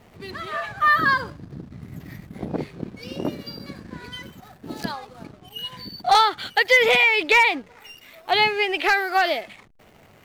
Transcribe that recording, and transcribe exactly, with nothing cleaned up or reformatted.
Oh, I just hit it again. I don't think the camera got it.